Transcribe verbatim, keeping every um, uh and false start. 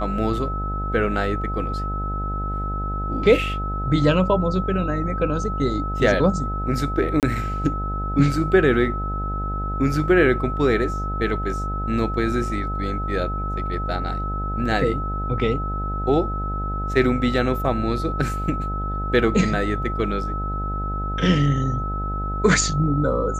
famoso, pero nadie te conoce. Ush. ¿Qué? Villano famoso, pero nadie me conoce. ¿Qué? Sí, a ver, así? Un, super, un, un superhéroe. Un superhéroe con poderes, pero pues no puedes decir tu identidad secreta a nadie. Nadie. Ok. okay. O ser un villano famoso, pero que nadie te conoce. Uy, no,